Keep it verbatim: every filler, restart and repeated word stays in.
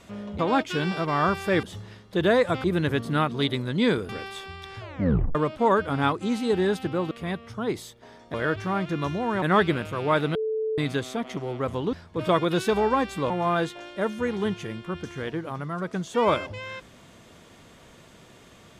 Selection of our favorites. Today, even if it's not leading the news, a report on how easy it is to build a can't trace. We're trying to memorialize an argument for why the needs a sexual revolution. We'll talk with a civil rights law. Otherwise, every lynching perpetrated on American soil.